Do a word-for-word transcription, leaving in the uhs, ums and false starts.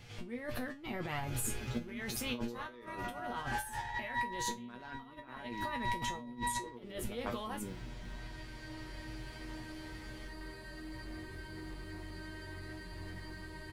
Rear curtain airbags. Rear seat top front door locks. Air conditioning. Automatic climate control. And this vehicle has...